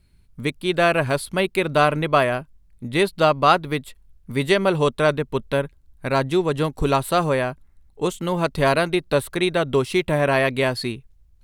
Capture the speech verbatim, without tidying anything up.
ਵਿੱਕੀ ਦਾ ਰਹੱਸਮਈ ਕਿਰਦਾਰ ਨਿਭਾਇਆ, ਜਿਸ ਦਾ ਬਾਅਦ ਵਿੱਚ ਵਿਜੇ ਮਲਹੋਤਰਾ ਦੇ ਪੁੱਤਰ ਰਾਜੂ ਵਜੋਂ ਖੁਲਾਸਾ ਹੋਇਆ, ਉਸ ਨੂੰ ਹਥਿਆਰਾਂ ਦੀ ਤਸਕਰੀ ਦਾ ਦੋਸ਼ੀ ਠਹਿਰਾਇਆ ਗਿਆ ਸੀ।